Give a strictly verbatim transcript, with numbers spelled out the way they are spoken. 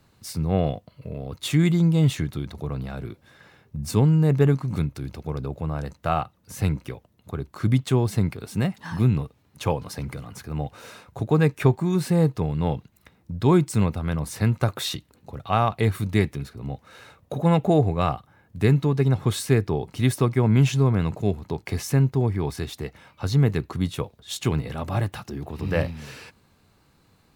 スのチューリンゲン州というところにあるゾンネベルク郡というところで行われた選挙、これ首長選挙ですね、はい、郡の長の選挙なんですけども、ここで極右政党のドイツのための選択肢、これ アーエフデー って言うんですけども、ここの候補が伝統的な保守政党キリスト教民主同盟の候補と決選投票を制して初めて首長市長に選ばれたということで、